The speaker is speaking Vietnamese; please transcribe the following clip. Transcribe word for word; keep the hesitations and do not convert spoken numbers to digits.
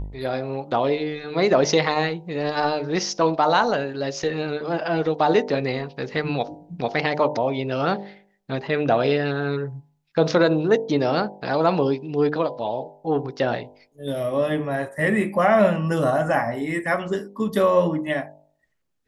Rồi một đội mấy đội xê hai uh, Crystal Palace là là C- Europa League rồi nè, rồi thêm một một hay hai câu lạc bộ gì nữa, rồi thêm đội uh, Conference League gì nữa, đâu đó mười mười câu lạc bộ. Ôi trời. Trời ơi, mà thế thì quá nửa giải tham dự cúp châu Âu nhỉ.